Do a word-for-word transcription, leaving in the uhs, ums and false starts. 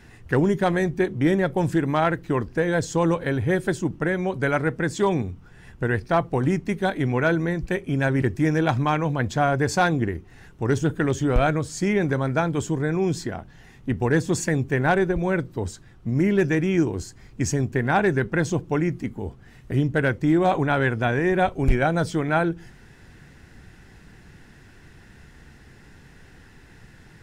que únicamente viene a confirmar que Ortega es solo el jefe supremo de la represión, pero está política y moralmente inhabilitado, tiene las manos manchadas de sangre. Por eso es que los ciudadanos siguen demandando su renuncia y por eso centenares de muertos, miles de heridos y centenares de presos políticos. Es imperativa una verdadera unidad nacional